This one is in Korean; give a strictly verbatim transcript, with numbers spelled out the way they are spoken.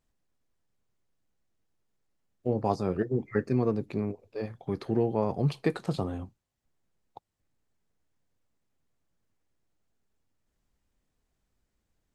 어, 맞아요. 일본 갈 때마다 느끼는 건데, 거기 도로가 엄청 깨끗하잖아요.